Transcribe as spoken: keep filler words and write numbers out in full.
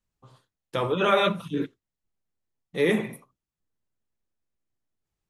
طب ايه رأيك في- ايه؟